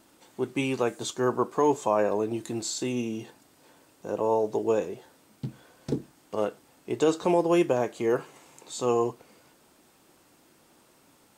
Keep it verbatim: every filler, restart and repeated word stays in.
would be like this Gerber profile, and you can see that all the way. But it does come all the way back here, so